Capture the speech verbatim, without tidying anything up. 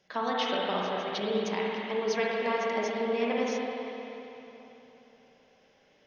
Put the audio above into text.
college football for Virginia Tech and was recognized as a unanimous